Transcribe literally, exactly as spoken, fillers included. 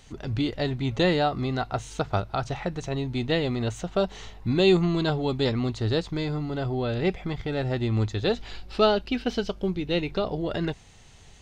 البداية من الصفر. أتحدث عن البداية من الصفر. ما يهمنا هو بيع المنتجات، ما يهمنا هو الربح من خلال هذه المنتجات. فكيف ستقوم بذلك؟ هو أنك